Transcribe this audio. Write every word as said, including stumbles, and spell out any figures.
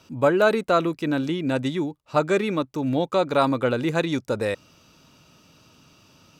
ಬಳ್ಳಾರಿ ತಾಲೂಕಿನಲ್ಲಿ ನದಿಯು ಹಗರಿ ಮತ್ತು ಮೋಕ ಗ್ರಾಮಗಳಲ್ಲಿ ಹರಿಯುತ್ತದೆ.